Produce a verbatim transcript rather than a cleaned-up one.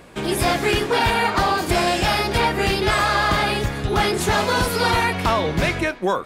He's everywhere, all day and every night. When troubles lurk, I'll make it work.